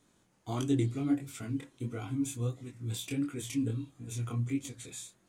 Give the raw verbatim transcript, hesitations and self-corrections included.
On the diplomatic front, Ibrahim's work with Western Christendom was a complete success.